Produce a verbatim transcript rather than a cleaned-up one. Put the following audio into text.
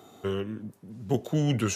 Euh, beaucoup de